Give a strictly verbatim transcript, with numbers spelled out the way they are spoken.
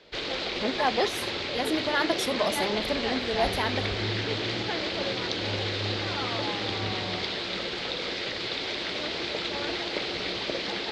وانت بص، لازم يكون عندك شوربه اصلا. يعني نفترض ان انت دلوقتي عندك.